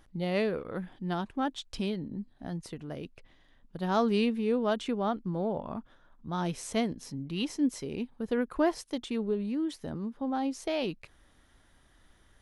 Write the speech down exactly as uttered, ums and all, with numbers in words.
"No, not much tin," answered Lake, "but I'll leave you what you want more, my sense and decency, with a request that you will use them for my sake."